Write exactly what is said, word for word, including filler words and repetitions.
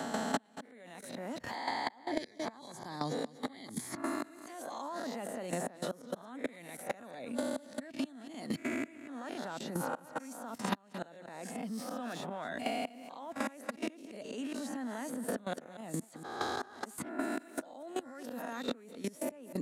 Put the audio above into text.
next to it. Travel styles. Quince. Quince has all the jet-setting essentials to honor your next getaway. European linen, luggage options, free soft polyester leather bags, and so much more. All priced fifty to eighty percent less than similar brands. This only works with factories that use safe and